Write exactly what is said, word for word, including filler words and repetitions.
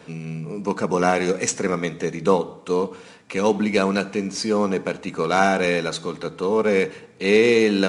un vocabolario estremamente ridotto che obbliga un'attenzione particolare l'ascoltatore e il